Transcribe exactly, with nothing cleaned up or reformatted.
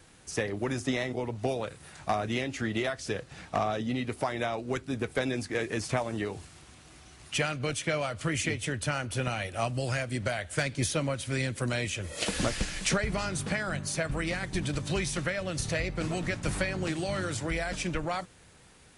Say, what is the angle of the bullet, uh, the entry, the exit. Uh, you need to find out what the defendant is telling you. John Butchko, I appreciate your time tonight. Uh, we'll have you back. Thank you so much for the information. Trayvon's parents have reacted to the police surveillance tape, and we'll get the family lawyer's reaction to Robert.